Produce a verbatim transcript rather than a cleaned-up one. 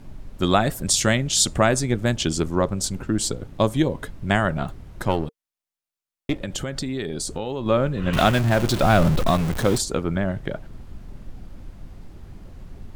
The Life and Strange Surprising Adventures of Robinson Crusoe, of York, Mariner, colon. Eight and twenty years, all alone in an uninhabited island on the coast of America.